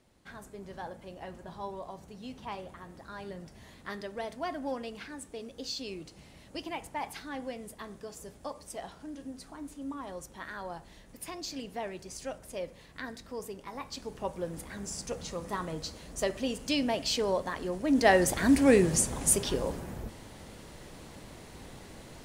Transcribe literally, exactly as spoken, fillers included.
has been developing over the whole of the U K and Ireland, and a red weather warning has been issued. We can expect high winds and gusts of up to one hundred twenty miles per hour, potentially very destructive and causing electrical problems and structural damage. So please do make sure that your windows and roofs are secure.